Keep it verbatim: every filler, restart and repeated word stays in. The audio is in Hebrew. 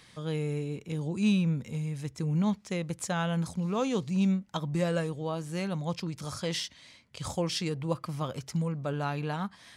אירועים ותאונות בצה"ל. אנחנו לא יודעים הרבה על האירוע הזה, למרות שהוא התרחש ככל שידוע כבר אתמול בלילה.